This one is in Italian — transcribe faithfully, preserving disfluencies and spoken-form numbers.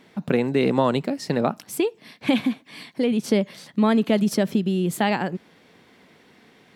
Prende Monica e se ne va. Sì, le dice, Monica dice a Phoebe, Sara,